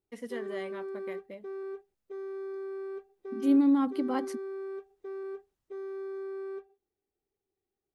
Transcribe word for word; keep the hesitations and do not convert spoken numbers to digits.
कैसे चल जाएगा आपका कैफे? जी मैम, आपकी बात